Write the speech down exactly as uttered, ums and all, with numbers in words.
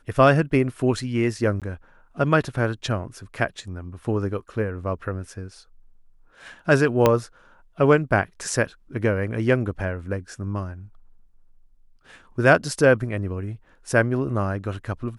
If I had been forty years younger, I might have had a chance of catching them before they got clear of our premises. As it was, I went back to set a-going a younger pair of legs than mine. Without disturbing anybody, Samuel and I got a couple of